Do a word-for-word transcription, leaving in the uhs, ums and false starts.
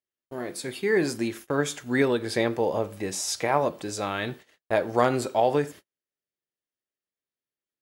Alright, so here is the first real example of this scallop design that runs all the